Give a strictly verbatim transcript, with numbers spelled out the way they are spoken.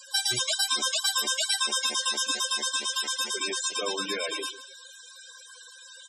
Представляли.